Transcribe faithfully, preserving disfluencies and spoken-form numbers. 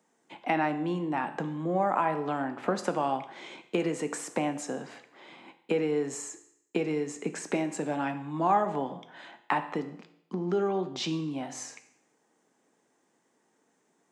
And I mean that. The more I learn, first of all, it is expansive. It is, it is expansive, and I marvel at the literal genius